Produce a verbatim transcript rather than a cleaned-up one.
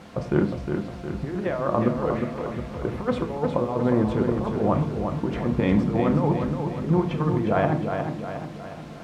Upstairs, upstairs, upstairs. Here they are on the push. The first row allows me to insert the purple one, which contains the one note in whichever beat I act.